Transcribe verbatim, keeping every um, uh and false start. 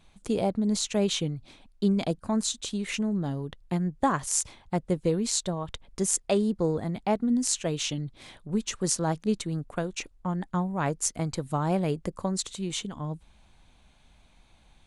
the administration in a constitutional mode, and thus, at the very start, disable an administration which was likely to encroach on our rights and to violate the Constitution of